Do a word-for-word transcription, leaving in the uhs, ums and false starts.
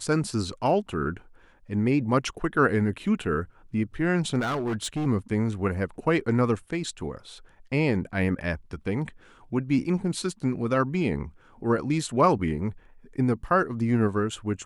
senses altered and made much quicker and acuter, the appearance and outward scheme of things would have quite another face to us, and, I am apt to think, would be inconsistent with our being, or at least well-being, in the part of the universe which